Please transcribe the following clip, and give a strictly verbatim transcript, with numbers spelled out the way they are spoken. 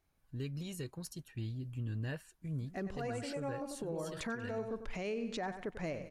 L'église est constituée d'une nef unique et d'un chevet circulaire.